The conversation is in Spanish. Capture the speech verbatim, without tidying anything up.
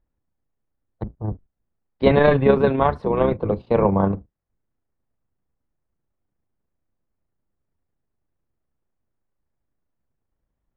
Ujú. ¿Quién era el dios del mar según la mitología romana?